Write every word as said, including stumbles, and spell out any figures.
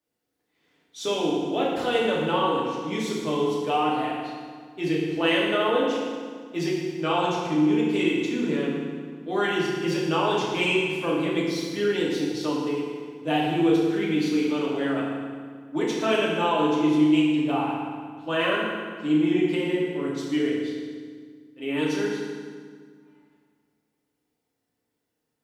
So, what kind of knowledge do you suppose God has? Is it planned knowledge? Is it knowledge communicated to him? Or is, is it knowledge gained from him experiencing something that he was previously unaware of? Which kind of knowledge is unique to God? Planned, communicated, or experienced? Any answers?